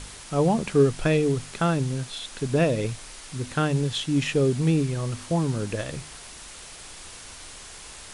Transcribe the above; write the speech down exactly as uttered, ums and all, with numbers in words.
I want to repay with kindness today the kindness you showed me on a former day.